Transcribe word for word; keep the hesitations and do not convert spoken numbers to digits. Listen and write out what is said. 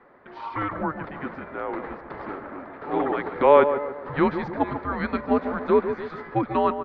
It should work if he gets it now with this cassette, but... Oh my god, Yoshi's coming through in the clutch for Doug as he's just putting on